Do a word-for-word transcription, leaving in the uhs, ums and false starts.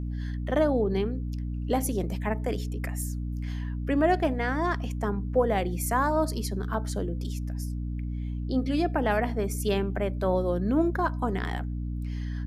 reúnen las siguientes características. Primero que nada, están polarizados y son absolutistas. Incluye palabras de siempre, todo, nunca o nada.